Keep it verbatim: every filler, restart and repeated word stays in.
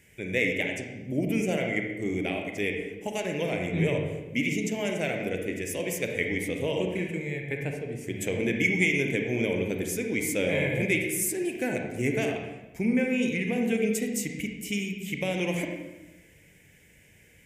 근데 이게 아직 모든 사람에게 그 나 이제 허가된 건 아니고요. 음. 미리 신청한 사람들한테 이제 서비스가 되고 있어서 그것도 일종의 베타 서비스. 그렇죠. 근데 미국에 있는 대부분의 언론사들이 쓰고 있어요. 네. 근데 이게 쓰니까 얘가 분명히 일반적인 챗 지피티 기반으로 합